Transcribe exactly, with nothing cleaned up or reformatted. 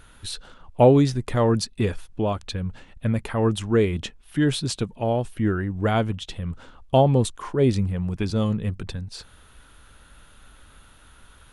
Always the coward's if blocked him, and the coward's rage, fiercest of all fury, ravaged him, almost crazing him with his own impotence.